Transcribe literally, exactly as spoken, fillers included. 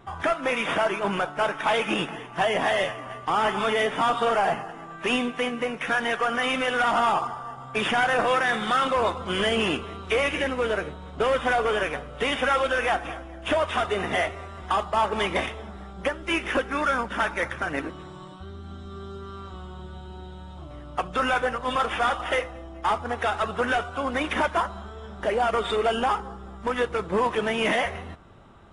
कब मेरी सारी उम्मत तर खाएगी? है है आज मुझे एहसास हो रहा है, तीन तीन दिन खाने को नहीं मिल रहा, इशारे हो रहे हैं मांगो, नहीं। एक दिन गुजर गया, दूसरा गुजर गया, तीसरा गुजर गया, चौथा दिन है। आप बाग में गए, गंदी खजूरें उठा के खाने लगे। अब्दुल्ला बिन उमर साथ थे, आपने कहा अब्दुल्ला तू नहीं खाता? कहा या रसूल अल्लाह मुझे तो भूख नहीं है।